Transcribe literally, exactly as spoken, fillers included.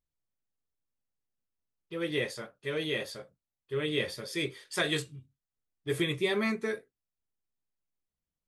Qué belleza, qué belleza, qué belleza, sí. O sea, yo definitivamente